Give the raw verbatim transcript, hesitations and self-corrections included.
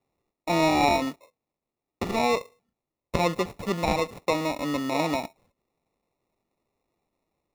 And they had just could not explain it in a manner.